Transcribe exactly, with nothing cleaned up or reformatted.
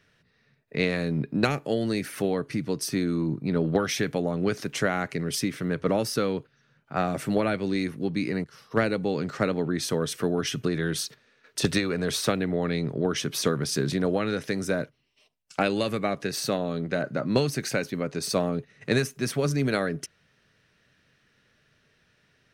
And not only for people to, you know, worship along with the track and receive from it, but also, uh, from what I believe, will be an incredible, incredible resource for worship leaders to do in their Sunday morning worship services. You know, one of the things that I love about this song, that that most excites me about this song, and this this wasn't even our intent.